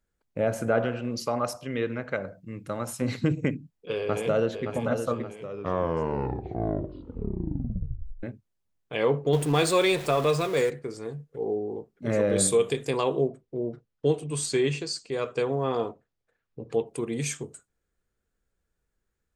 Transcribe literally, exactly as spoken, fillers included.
É a cidade onde o sol nasce primeiro, né, cara? Então, assim, a cidade acho É, que começa ali, né? é o ponto mais oriental das Américas, né? O, o João É, Pessoa tem, tem lá o, o Ponto dos Seixas, que é até uma, um ponto turístico.